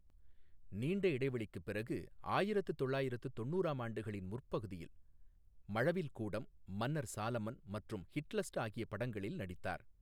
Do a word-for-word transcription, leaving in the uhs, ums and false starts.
நீண்ட இடைவெளிக்குப் பிறகு, ஆயிரத்து தொள்ளாயிரத்து தொண்ணூறாம் ஆண்டுகளின் முற்பகுதியில் மழவில் கூடம், மன்னர் சாலமன் மற்றும் ஹிட்லஸ்ட் ஆகிய படங்களில் நடித்தார்.